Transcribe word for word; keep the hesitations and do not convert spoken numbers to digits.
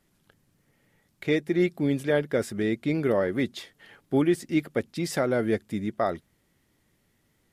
ਖੇਤਰੀ ਕੁਈਨਜ਼ਲੈਂਡ ਕਸਬੇ ਕਿੰਗਰੋਏ ਵਿੱਚ ਪੁਲਿਸ ਇੱਕ ਪੱਚੀ ਸਾਲਾ ਵਿਅਕਤੀ ਦੀ ਭਾਲ